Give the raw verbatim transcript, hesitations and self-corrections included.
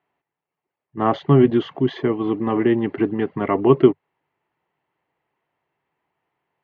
На основе дискуссии о возобновлении предметной работы